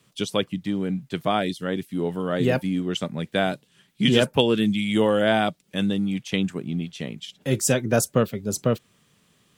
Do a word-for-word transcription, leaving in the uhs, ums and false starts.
just like you do in Devise, right? If you override yep. a view or something like that, you yep. just pull it into your app and then you change what you need changed. Exactly. That's perfect. That's perfect.